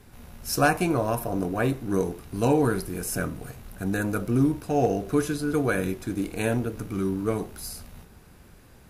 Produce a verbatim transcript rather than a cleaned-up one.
Slacking off on the white rope lowers the assembly, and then the blue pole pushes it away to the end of the blue ropes.